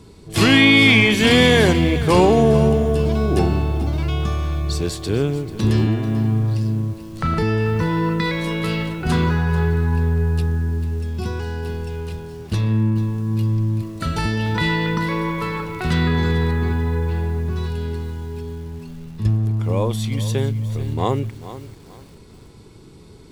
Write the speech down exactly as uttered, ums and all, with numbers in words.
Freezing cold, Sister Rose. The cross you sent from Mont